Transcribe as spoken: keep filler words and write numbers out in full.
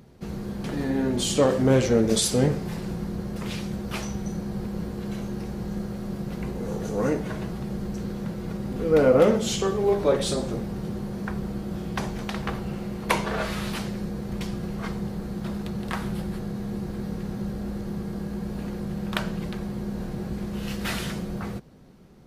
And start measuring this thing. Alright. Look at that, huh? It's starting to look like something.